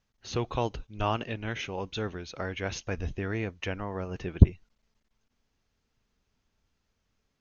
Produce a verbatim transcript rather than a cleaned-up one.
So-called non-inertial observers are addressed by the theory of general relativity.